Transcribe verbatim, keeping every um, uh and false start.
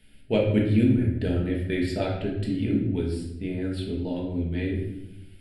What would you have done if they socked it to you, was the answer Longley made.